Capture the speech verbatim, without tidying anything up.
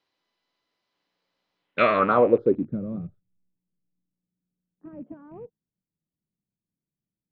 Uh-oh, now it looks like you cut off. Hi, Charles.